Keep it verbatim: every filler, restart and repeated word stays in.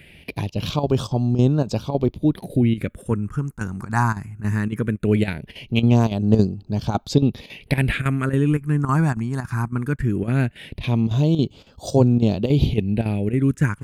อาจจะเข้าไปคอมเมนต์อาจจะเข้าไปพูดคุยกับคนเพิ่มเติมก็ได้นะฮะนี่ก็เป็นตัวอย่างง่ายๆอันหนึ่งนะครับซึ่งการทำอะไรเล็กๆน้อยๆแบบนี้แหละครับมันก็ถือว่าทำให้คนเนี่ยได้เห็นเราได้รู้จัก